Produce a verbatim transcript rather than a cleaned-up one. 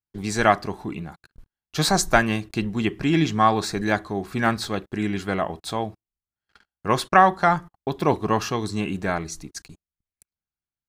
vyzerá trochu inak. Čo sa stane, keď bude príliš málo sedliakov financovať príliš veľa otcov? Rozprávka o troch grošoch znie idealisticky.